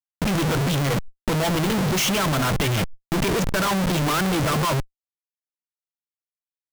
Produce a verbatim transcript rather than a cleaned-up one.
करती है तो मोमिनीन खुशियां मनाते हैं, क्योंकि इस तरह उनके ईमान में इजाफा